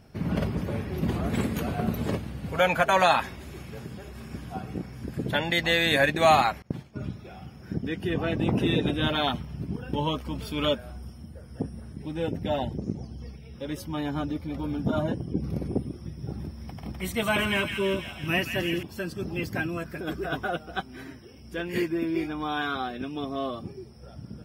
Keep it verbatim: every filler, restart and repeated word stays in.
उड़न खटोला, चंडी देवी हरिद्वार। देखिए भाई, देखिए नजारा बहुत खूबसूरत, कुदरत का करिश्मा यहाँ देखने को मिलता है। इसके बारे में आपको महेश सर संस्कृत में इसका अनुवाद करना। चंडी देवी नमाय नमः।